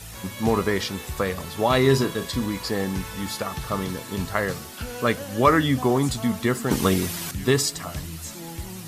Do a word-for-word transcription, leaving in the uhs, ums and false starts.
motivation fails? Why is it that two weeks in you stop coming entirely? Like, what are you going to do differently this time